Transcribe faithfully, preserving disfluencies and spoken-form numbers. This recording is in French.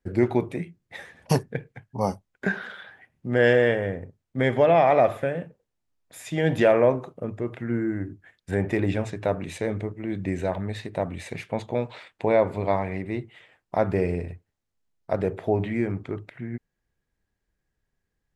deux côtés. Ouais. Mais, mais voilà, à la fin, si un dialogue un peu plus intelligent s'établissait, un peu plus désarmé s'établissait, je pense qu'on pourrait avoir arrivé à des, à des produits un peu plus